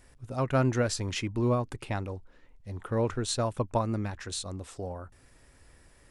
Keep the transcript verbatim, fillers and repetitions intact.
Without undressing, she blew out the candle and curled herself upon the mattress on the floor.